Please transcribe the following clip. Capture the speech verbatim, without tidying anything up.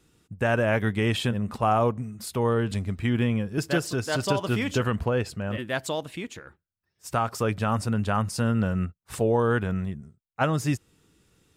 data aggregation and cloud storage and computing. It's that's, just, it's that's just, just a future. different place, man. That's all the future. Stocks like Johnson and Johnson and Ford, and I don't see